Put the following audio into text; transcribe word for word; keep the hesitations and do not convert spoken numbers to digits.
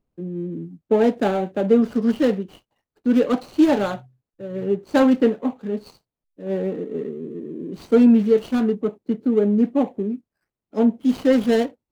poeta Tadeusz Różewicz, który otwiera cały ten okres swoimi wierszami pod tytułem Niepokój. On pisze, że